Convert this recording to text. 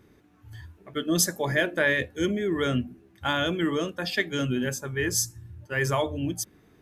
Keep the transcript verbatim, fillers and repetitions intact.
A pronúncia correta é Amy Run. A Amy Run tá chegando e dessa vez traz algo muito